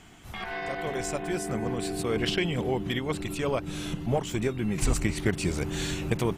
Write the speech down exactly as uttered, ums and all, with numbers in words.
который, соответственно, выносит свое решение о перевозке тела в морг судебно-медицинской экспертизы. Это вот